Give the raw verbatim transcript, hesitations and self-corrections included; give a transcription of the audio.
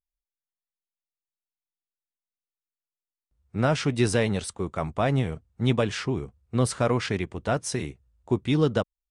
Нашу дизайнерскую компанию, небольшую, но с хорошей репутацией, купила до